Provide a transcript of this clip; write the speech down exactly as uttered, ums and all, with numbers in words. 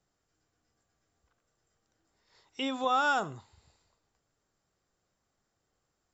иван